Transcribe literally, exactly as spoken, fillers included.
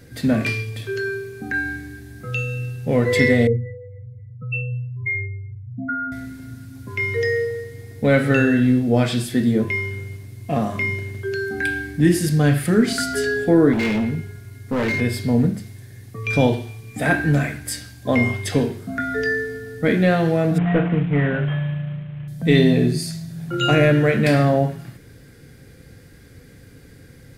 tonight, or today. Whenever you watch this video, um, this is my first horror game right this moment, called That Night on October. Right now, what I'm discussing here is I am right now